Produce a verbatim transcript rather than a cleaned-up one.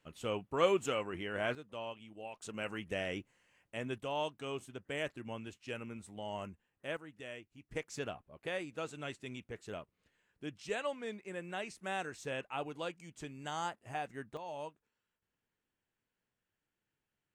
And so Broads over here has a dog. He walks him every day. And the dog goes to the bathroom on this gentleman's lawn every day. He picks it up, okay? He does a nice thing. He picks it up. The gentleman, in a nice manner, said, I would like you to not have your dog